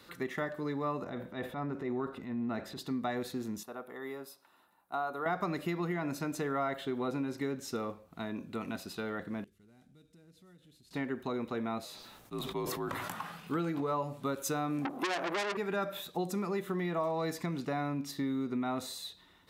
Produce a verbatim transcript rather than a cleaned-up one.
They track really well. I've, I found that they work in like system BIOSes and setup areas. Uh, the wrap on the cable here on the Sensei Raw actually wasn't as good, so I don't necessarily recommend it for that. But uh, as far as just a standard plug-and-play mouse, those both work really well. But um, yeah, I gotta give it up. Ultimately, for me, it always comes down to the mouse